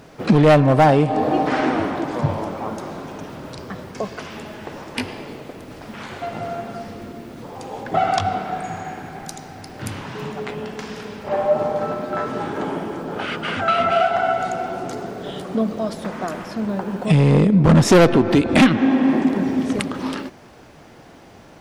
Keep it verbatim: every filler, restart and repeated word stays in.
Guglielmo, vai? Non posso fare, sono in eh, buonasera a tutti.